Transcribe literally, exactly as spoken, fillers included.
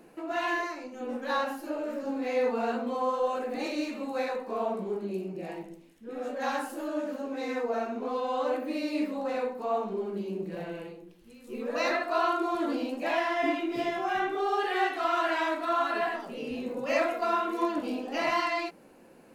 Vem nos braços do meu amor, vivo eu como ninguém. Nos braços do meu amor, vivo eu como ninguém. Vivo eu como ninguém, meu amor, agora, agora. Vivo eu como ninguém.